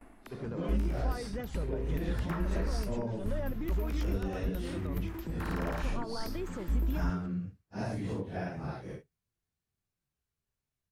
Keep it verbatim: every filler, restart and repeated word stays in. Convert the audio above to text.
Faizden sonra çıktığında yani bir o hallarda ise ziddiye